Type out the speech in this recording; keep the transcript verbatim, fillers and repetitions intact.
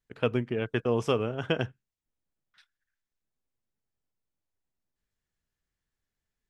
Kadın kıyafeti olsa da.